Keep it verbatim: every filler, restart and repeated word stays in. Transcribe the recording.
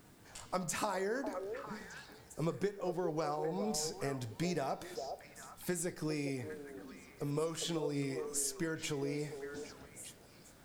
I'm tired. I'm a bit overwhelmed and beat up, physically, emotionally, spiritually.